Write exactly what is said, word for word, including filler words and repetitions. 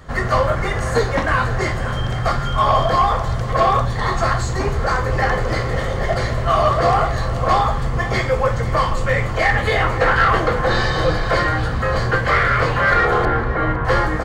You know the bitch singing out there. Uh-huh, uh, try to sleep like a daddy. Uh-huh, uh, now give me what you promised me. Get it down now.